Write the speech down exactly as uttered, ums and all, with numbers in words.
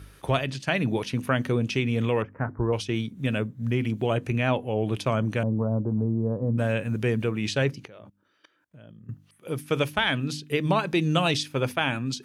quite entertaining watching Franco Uncini and Loris Capirossi, you know, nearly wiping out all the time going around in the uh, in the in the B M W safety car. Um, for the fans, it might have been nice for the fans